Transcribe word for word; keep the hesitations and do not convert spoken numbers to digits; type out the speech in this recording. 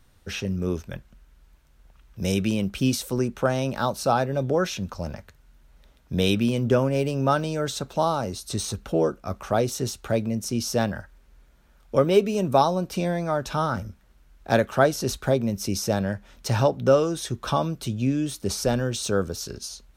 abortion movement. Maybe in peacefully praying outside an abortion clinic. Maybe in donating money or supplies to support a crisis pregnancy center. Or maybe in volunteering our time at a crisis pregnancy center to help those who come to use the center's services.